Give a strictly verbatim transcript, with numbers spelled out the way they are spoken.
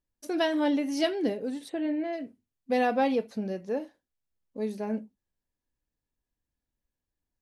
Aslında ben halledeceğim de ödül törenini beraber yapın dedi. O yüzden